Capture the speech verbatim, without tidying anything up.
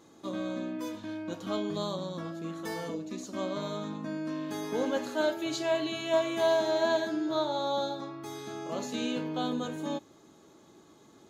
نتهلا في خاوتي صغار، وما تخافيش عليا يا ما راسي يبقى مرفوع.